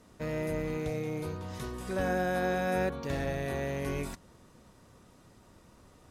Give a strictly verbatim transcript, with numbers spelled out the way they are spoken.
Glad day.